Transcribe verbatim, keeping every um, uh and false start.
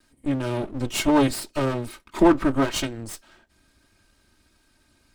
you know, the choice of chord progressions